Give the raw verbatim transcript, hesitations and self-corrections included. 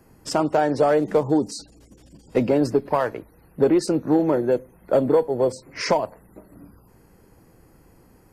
sometimes are in cahoots against the party. The recent rumor that Andropov was shot